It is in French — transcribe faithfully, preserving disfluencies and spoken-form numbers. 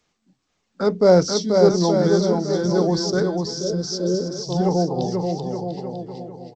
Impasse Suzanne Lambert, zéro sept, Guilherand.